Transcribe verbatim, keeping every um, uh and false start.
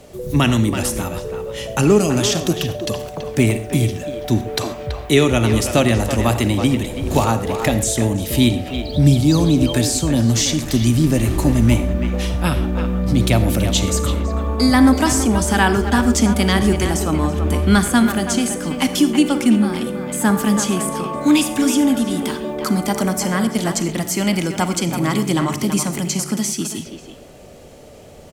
Ma non mi bastava. Allora ho lasciato tutto per il tutto. E ora la mia storia la trovate nei libri, quadri, canzoni, film. Milioni di persone hanno scelto di vivere come me. Ah, mi chiamo Francesco. L'anno prossimo sarà l'ottavo centenario della sua morte, ma San Francesco è più vivo che mai. San Francesco, un'esplosione di vita. Comitato nazionale per la celebrazione dell'ottavo centenario della morte di San Francesco d'Assisi.